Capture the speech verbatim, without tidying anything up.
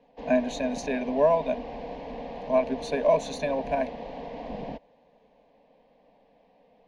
I understand the state of the world, and a lot of people say, oh, sustainable packaging.